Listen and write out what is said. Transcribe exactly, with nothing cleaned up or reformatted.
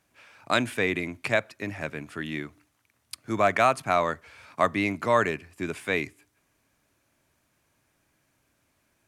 unfading, kept in heaven for you, who by God's power are being guarded through the faith